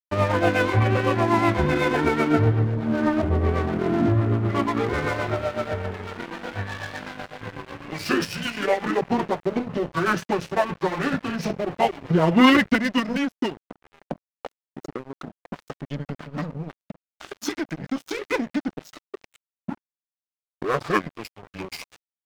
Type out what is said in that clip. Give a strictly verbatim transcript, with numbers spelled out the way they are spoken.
Cecilia, abre la puerta pronto, que esto es francamente insoportable. ¡Ya voy, querido Ernesto! Sigue, querido, sigue. ¿Qué te pasa? La gente es curiosa.